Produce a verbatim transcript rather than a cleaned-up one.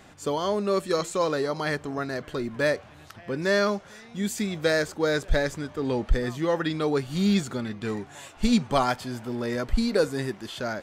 So I don't know if y'all saw that. Y'all might have to run that play back. But now you see Vasquez passing it to Lopez. You already know what he's going to do. He botches the layup. He doesn't hit the shot.